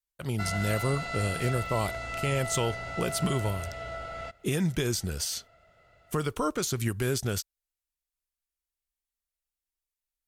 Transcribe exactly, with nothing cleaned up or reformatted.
That means never. Uh, inner thought, cancel. Let's move on. In business, for the purpose of your business,